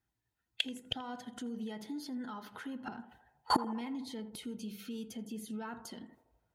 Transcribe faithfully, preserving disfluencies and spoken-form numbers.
His plot drew the attention of Creeper, who managed to defeat Disruptor.